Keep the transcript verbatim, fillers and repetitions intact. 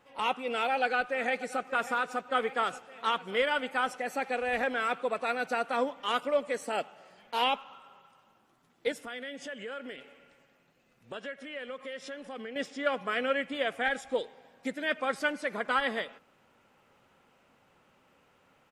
आप ये नारा लगाते हैं कि सबका साथ सबका विकास। आप मेरा विकास कैसा कर रहे हैं मैं आपको बताना चाहता हूं आंकड़ों के साथ। आप इस फाइनेंशियल ईयर में budgetary allocation for ministry of minority affairs को कितने परसेंट से घटाए हैं?